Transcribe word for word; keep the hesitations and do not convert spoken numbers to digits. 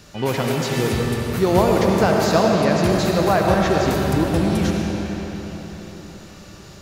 网络上引起热议，有网友称赞小米 S U 七的外观设计如同艺术。